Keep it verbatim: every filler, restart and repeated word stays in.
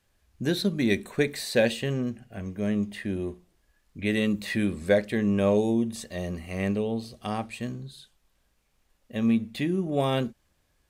This will be a quick session. I'm going to get into vector nodes and handles options. And we do want